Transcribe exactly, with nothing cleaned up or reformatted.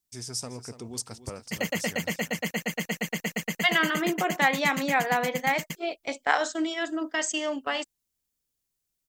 Si eso es algo que tú buscas para tus vacaciones. Bueno, no me importaría. Mira, la verdad es que Estados Unidos nunca ha sido un país